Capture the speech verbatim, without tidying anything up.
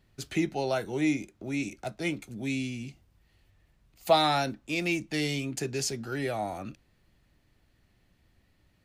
It's people like we, we, I think we find anything to disagree on